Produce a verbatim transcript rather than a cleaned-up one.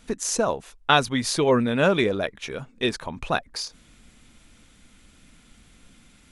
itself, as we saw in an earlier lecture, is complex.